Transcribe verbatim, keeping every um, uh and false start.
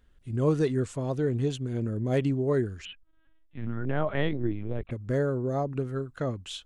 You know that your father and his men are mighty warriors, and are now angry like a bear robbed of her cubs.